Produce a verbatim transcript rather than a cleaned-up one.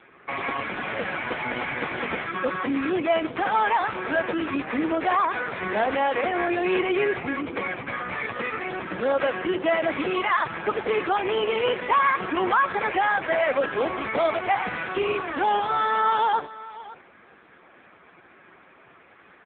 人間から熱い雲が流れ泳いでゆく伸ばす手のひら拳を握った弱さの風を閉じ込めてきっと